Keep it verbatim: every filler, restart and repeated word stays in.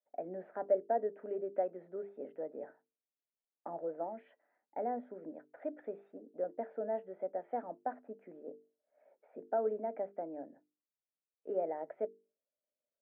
Elle ne se rappelle pas de tous les détails de ce dossier, je dois dire. En revanche, elle a un souvenir très précis d'un personnage de cette affaire en particulier. C'est Paolina Castagnone. Et elle a accepté...